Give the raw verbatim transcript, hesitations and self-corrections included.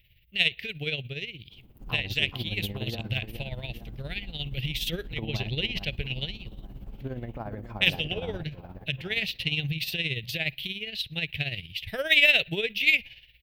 Now, it could well be that Zacchaeus wasn't that far off the ground, but he certainly was at least up in a limb. As the Lord addressed him, he said, Zacchaeus, make haste. Hurry up, would you?